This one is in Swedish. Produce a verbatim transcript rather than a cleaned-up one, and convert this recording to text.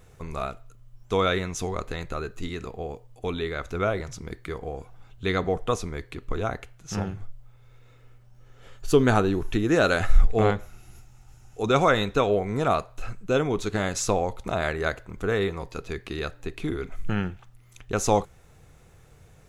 där, då jag insåg att jag inte hade tid att, att ligga efter vägen så mycket och ligga borta så mycket på jakt som, mm. som jag hade gjort tidigare. Och, mm. och det har jag inte ångrat. Däremot så kan jag sakna älgjakten, för det är ju något jag tycker är jättekul. Mm. Jag saknar